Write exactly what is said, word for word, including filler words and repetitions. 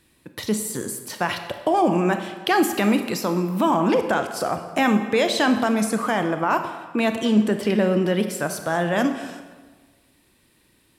Precis tvärtom. Ganska mycket som vanligt alltså. M P kämpar med sig själva med att inte trilla under riksdagsspärren.